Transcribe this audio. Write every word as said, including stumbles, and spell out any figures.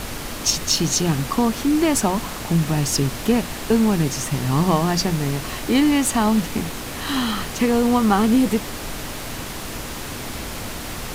지치지 않고 힘내서 공부할 수 있게 응원해 주세요 하셨네요. 일일사오 님 제가 응원 많이 해드